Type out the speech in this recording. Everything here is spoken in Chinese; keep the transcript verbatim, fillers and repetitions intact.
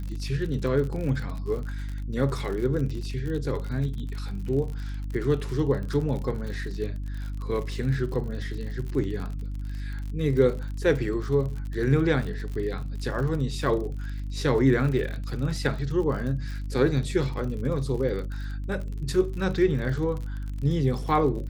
其实你到一个公共场合，你要考虑的问题，其实在我看来很多，比如说图书馆周末关门的时间和平时关门的时间是不一样的。那个再比如说人流量也是不一样的。假如说你下午下午一两点，可能想去图书馆人早就已经去好，你没有座位了，那就那对于你来说，你已经花了五